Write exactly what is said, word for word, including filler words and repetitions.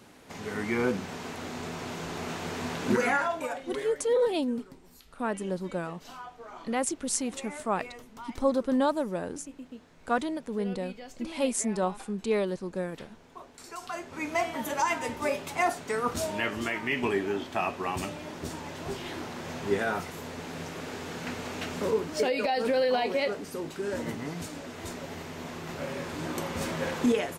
Very good. Where? What are you doing? Cried the little girl. And as he perceived her fright, he pulled up another rose, got in at the window, and hastened off from dear little Gerda. Nobody remembers that I'm the great tester. Never make me believe this is top ramen. Yeah. Oh, so you guys really like it? It looks so good. Mm-hmm. Yes.